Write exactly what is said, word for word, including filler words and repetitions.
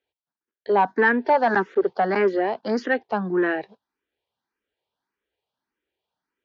La planta de la fortalesa és rectangular.